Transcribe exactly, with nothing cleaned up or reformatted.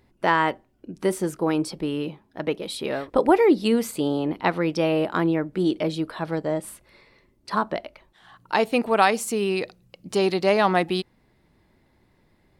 that this is going to be a big issue. But what are you seeing every day on your beat as you cover this topic? I think what I see day to day on my beat